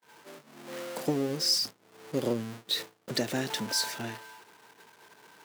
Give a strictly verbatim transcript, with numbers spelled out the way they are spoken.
Groß, rund und erwartungsvoll.